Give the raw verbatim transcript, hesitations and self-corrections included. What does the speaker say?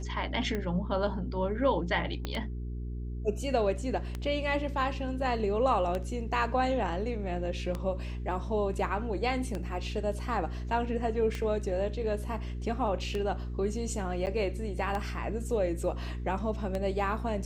菜，但是融合了很多肉在里面。我记得我记得这应该是发生在刘姥姥进大观园里面的时候，然后贾母宴请她吃的菜吧。当时她就说觉得这个菜挺好吃的，回去想也给自己家的孩子做一做，然后旁边的丫鬟